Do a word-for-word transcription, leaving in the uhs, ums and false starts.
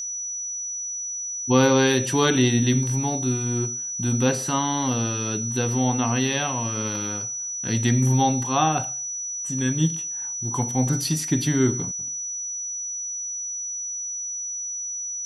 Ouais, ouais, tu vois, les, les mouvements de, de bassin, euh, d'avant en arrière, euh, avec des mouvements de bras dynamiques, on comprend tout de suite ce que tu veux, quoi.